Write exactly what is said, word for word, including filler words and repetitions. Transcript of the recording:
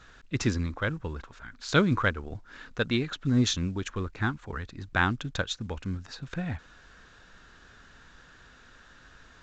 It is an incredible little fact, so incredible that the explanation which will account for it is bound to touch the bottom of this affair.